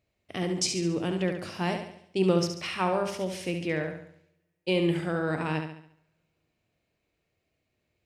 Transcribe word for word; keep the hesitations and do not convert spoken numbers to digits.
and to undercut the most powerful figure in her uh,